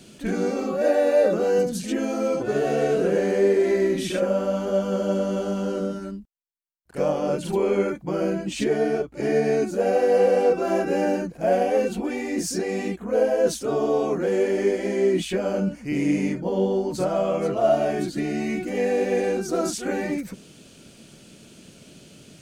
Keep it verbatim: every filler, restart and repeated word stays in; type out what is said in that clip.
to heaven's jubilation. God's workmanship is evident as we seek restoration. He molds our lives, He gives us strength